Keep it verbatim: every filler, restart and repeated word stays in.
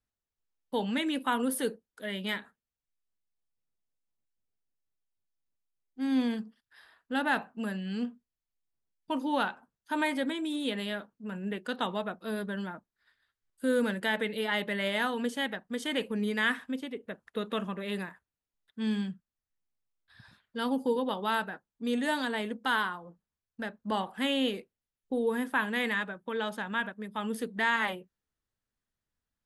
ผมไม่มีความรู้สึกอะไรเงี้ยอืมแล้วแบบเหมือนคุณครูอ่ะทำไมจะไม่มีอะไรเงี้ยเหมือนเด็กก็ตอบว่าแบบเออเป็นแบบคือเหมือนกลายเป็น เอ ไอ ไปแล้วไม่ใช่แบบไม่ใช่เด็กคนนี้นะไม่ใช่เด็กแบบตัวตนของตัวเองอ่ะอืม แล้วคุณครูก็บอกว่าแบบมีเรื่องอะไรหรือเปล่าแบบบอกให้ครูให้ฟังได้นะแบบคนเราสามารถแบบมีความรู้สึกได้